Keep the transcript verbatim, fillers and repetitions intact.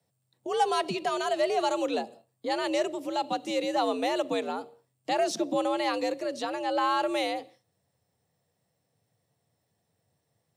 உள்ள மாட்டிக்கிட்டு அவனால வெளியே வர முடியல. ஏன்னா நெருப்பு ஃபுல்லா பத்தி எரியுது. அவன் மேலே போயிடுறான். டெரஸ்க்கு போனவனே அங்க இருக்கிற ஜனங்க எல்லாருமே